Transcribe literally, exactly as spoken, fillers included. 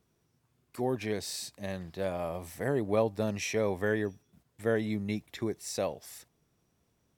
gorgeous and uh, very well done show. Very, very unique to itself.